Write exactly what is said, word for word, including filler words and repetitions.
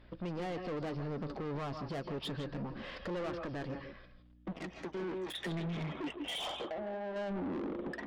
Отменяется у дадзеным выпадку у вас, дзякуючы гэтаму. Калі ласка, Дар'я. Што меняется?